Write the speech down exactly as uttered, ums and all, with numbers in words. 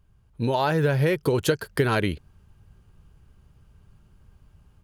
معاہدۂ کوچک کناری